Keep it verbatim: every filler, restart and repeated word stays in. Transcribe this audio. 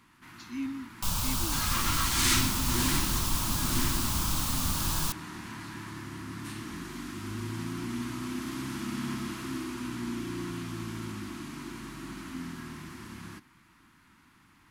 Team Evil.